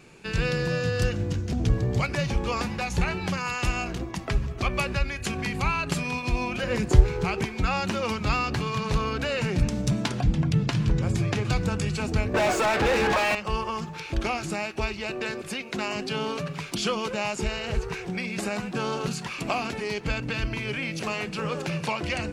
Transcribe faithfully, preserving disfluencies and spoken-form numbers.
One day you go understand, man. Papa don't need to be far too late. I've been no, no, no good. I see a lot of disrespect, that's I did my own. Cause I quiet and think na joke. Shoulders, head, knees and toes. All day pepe me reach my throat. Forget